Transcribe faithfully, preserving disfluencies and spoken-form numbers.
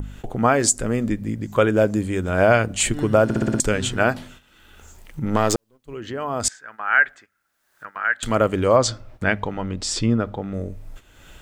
um pouco mais também de, de, de qualidade de vida. É dificuldade bastante, né? Mas a odontologia é uma, é uma arte, é uma arte maravilhosa, né? Como a medicina, como